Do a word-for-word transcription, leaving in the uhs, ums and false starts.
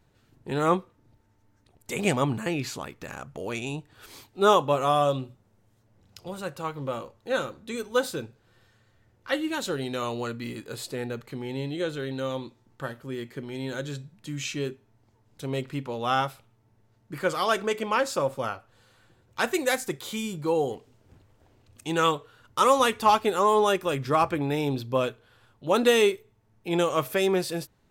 You know? Damn, I'm nice like that, boy. No, but, um, what was I talking about? Yeah, dude, listen. I, you guys already know I want to be a stand-up comedian. You guys already know I'm practically a comedian. I just do shit to make people laugh because I like making myself laugh. I think that's the key goal. You know, I don't like talking, I don't like, like, dropping names, but one day, you know, a famous... Inst-